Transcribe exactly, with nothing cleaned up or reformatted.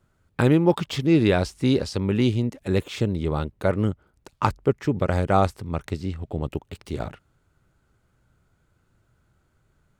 اَمہِ مۄکھٕ چھِنہٕ ریاستی اسمبلی ہٕنٛدۍ اِلیکشن یِوان کرنہٕ تہٕ اَتھ پٮ۪ٹھ چھُ براہ راست مرکزی حکومتُک اختیار۔